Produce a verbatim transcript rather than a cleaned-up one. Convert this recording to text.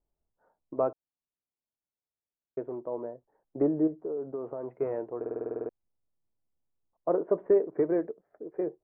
बाकी सुनता हूँ मैं। दिलजीत दोसांझ के हैं थोड़े। और सबसे फेवरेट